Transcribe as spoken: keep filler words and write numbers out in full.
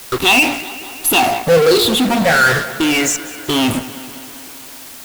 Okay? So, relationship with God is evil.